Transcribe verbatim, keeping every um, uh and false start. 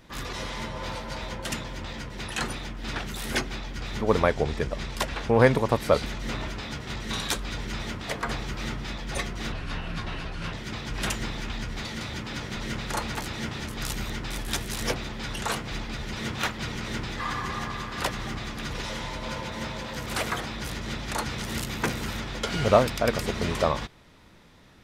どこでマイクを見てんだ。この辺とか立ってたら誰かそこにいたな。